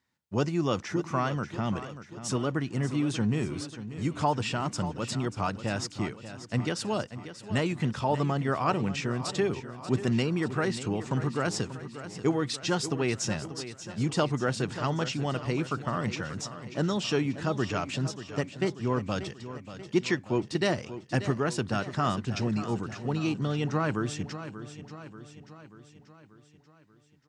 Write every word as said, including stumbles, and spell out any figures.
Whether you love true crime or comedy, celebrity interviews or news, you call the shots on what's in your podcast queue. And guess what? Now you can call them on your auto insurance too with the Name Your Price tool from Progressive. It works just the way it sounds. You tell Progressive how much you want to pay for car insurance, and they'll show you coverage options that fit your budget. Get your quote today at Progressive dot com to join the over twenty-eight million drivers who